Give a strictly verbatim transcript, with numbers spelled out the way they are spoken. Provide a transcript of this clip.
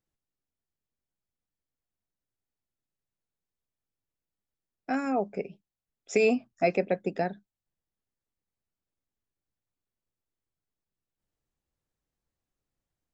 Ah, ok. Sí, hay que practicar.